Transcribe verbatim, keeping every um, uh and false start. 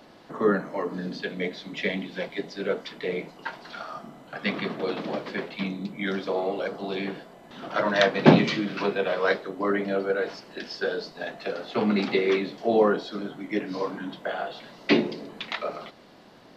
current ordinance and make some changes that gets it up to date. Um, I think it was, what, fifteen years old, I believe. I don't have any issues with it. I like the wording of it. I, it says that uh, so many days or as soon as we get an ordinance passed. Uh,